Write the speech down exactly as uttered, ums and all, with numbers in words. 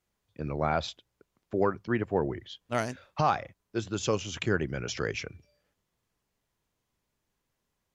in the last four, three to four weeks. All right. Hi, this is the Social Security Administration.